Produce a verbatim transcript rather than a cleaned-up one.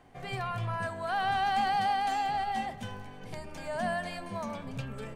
Be on my way in the early morning rain.